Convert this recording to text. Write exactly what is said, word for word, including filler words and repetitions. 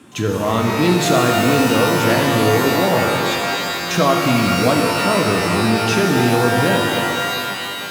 Duron inside windows and or walls. Chalky white powder in the chimney or vent.